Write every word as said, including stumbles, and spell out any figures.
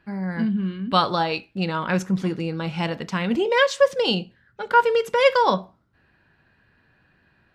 Mm-hmm. But like, you know, I was completely in my head at the time and he matched with me on Coffee Meets Bagel.